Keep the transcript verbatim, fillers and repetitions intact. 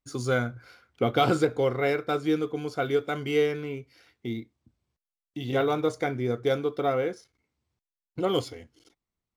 o sea, lo acabas de correr, estás viendo cómo salió tan bien y, y, y ya lo andas candidateando otra vez. No lo sé.